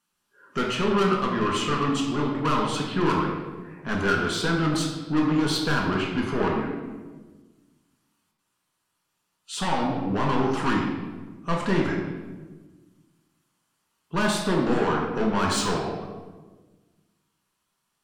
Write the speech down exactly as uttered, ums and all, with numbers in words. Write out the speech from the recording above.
The children of your servants will dwell securely, and their descendants will be established before you. Psalm one oh three of David. Bless the Lord, O my soul.